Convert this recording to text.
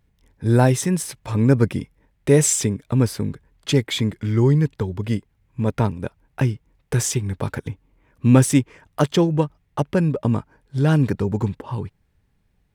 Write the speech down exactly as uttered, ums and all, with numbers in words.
Licence ꯐꯪꯅꯕꯒꯤ ꯇꯦꯁꯠꯁꯤꯡ ꯑꯃꯁꯨꯡ ꯆꯦꯛꯁꯤꯡ ꯂꯣꯏꯅ ꯇꯧꯕꯒꯤ ꯃꯇꯥꯡꯗ ꯑꯩ ꯇꯁꯦꯡꯅ ꯄꯥꯈꯠꯂꯤ꯫ ꯃꯁꯤ ꯑꯆꯧꯕ ꯑꯄꯟꯕ ꯑꯃ ꯂꯥꯟꯒꯗꯧꯕꯒꯨꯝ ꯐꯥꯎꯏ꯫